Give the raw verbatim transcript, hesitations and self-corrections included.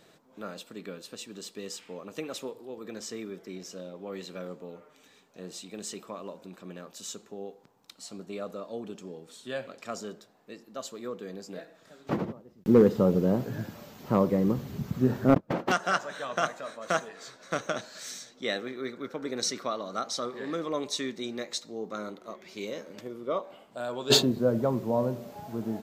No, it's pretty good, especially with the spear support. And I think that's what, what we're going to see with these uh, Warriors of Erebor, is you're going to see quite a lot of them coming out to support some of the other older dwarves. Yeah. Like Khazad. It, that's what you're doing, isn't it? Yeah. Lewis over there, Power Gamer. Yeah. That's like oh, backed up by spears. Yeah, we, we, we're probably going to see quite a lot of that. So we'll move along to the next warband up here. And who have we got? Uh, well, this is uh, Young Dwalin with his